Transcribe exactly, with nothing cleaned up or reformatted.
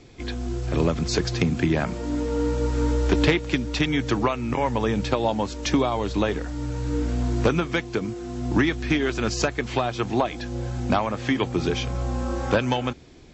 at eleven sixteen p m The tape continued to run normally until almost two hours later. Then the victim reappears in a second flash of light, now in a fetal position. Then moment